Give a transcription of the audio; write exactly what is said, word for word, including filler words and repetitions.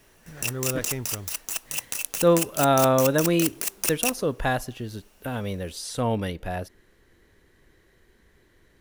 I wonder where that came from. So uh, then we, there's also passages, I mean, there's so many passages.